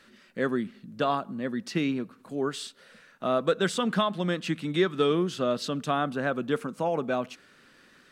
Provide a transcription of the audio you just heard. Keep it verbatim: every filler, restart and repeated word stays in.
every dot and every T, of course. Uh, but there's some compliments you can give those. Uh, sometimes they have a different thought about you.